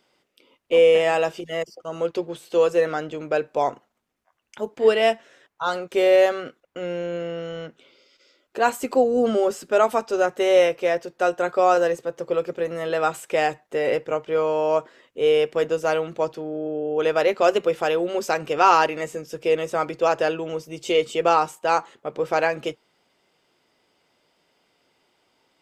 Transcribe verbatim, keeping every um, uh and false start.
e alla fine sono molto gustose, ne mangi un bel po'. Oppure anche mm, classico hummus, però fatto da te, che è tutt'altra cosa rispetto a quello che prendi nelle vaschette, e proprio e puoi dosare un po' tu le varie cose, puoi fare hummus anche vari, nel senso che noi siamo abituati all'hummus di ceci e basta, ma puoi fare anche